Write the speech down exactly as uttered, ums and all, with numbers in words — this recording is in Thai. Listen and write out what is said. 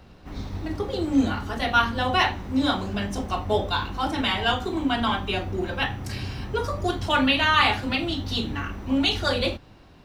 มันก็มีเหงื่อเข้าใจปะแล้วแบบเหงื่อมึงมันสกปรกอ่ะเข้าใจไหมแล้วคือมึงมานอนเตียงกูแล้วแบบแล้วคือกูทนไม่ได้อ่ะคือไม่มีกลิ่นอ่ะมึงไม่เคยได้